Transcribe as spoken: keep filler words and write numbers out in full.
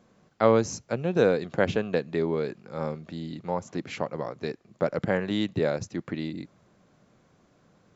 I was under the impression that they would um be more slipshod about it, but apparently they are still pretty